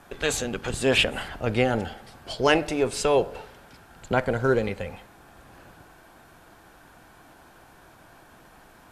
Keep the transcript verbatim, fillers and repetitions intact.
Get this into position. Again, plenty of soap. It's not going to hurt anything.